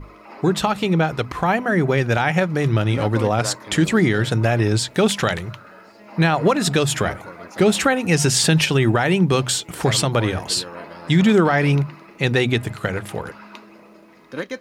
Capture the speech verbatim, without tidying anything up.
We're talking about the primary way that I have made money over the last two, three years, and that is ghostwriting. Now, what is ghostwriting? Ghostwriting is essentially writing books for somebody else. You do the writing, and they get the credit for it.